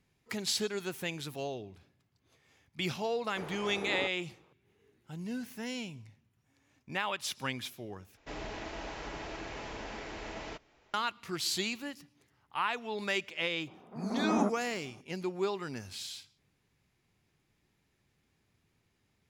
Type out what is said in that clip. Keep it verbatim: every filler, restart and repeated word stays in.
Consider the things of old. Behold, I'm doing a, a new thing. Now it springs forth. Not perceive it, I will make a new way in the wilderness.